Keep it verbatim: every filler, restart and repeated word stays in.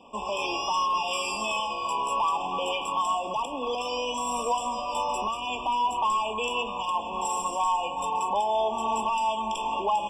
Vì tài nghe tạm biệt thời đánh liên quân, nay ta phải đi học rồi buông thân quanh